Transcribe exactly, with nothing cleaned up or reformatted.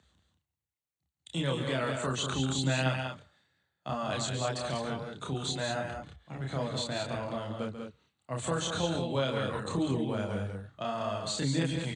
you know, we got our first cool snap, uh, as we like to call it, a cool snap. Why do we call it a snap? I don't know. But, but our first cold weather or cooler weather, uh, significant